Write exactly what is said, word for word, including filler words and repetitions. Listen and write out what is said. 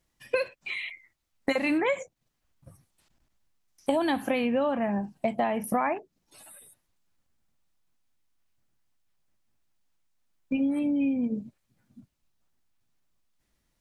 ¿Te rindes? Es una freidora. ¿Está air fry? Sí.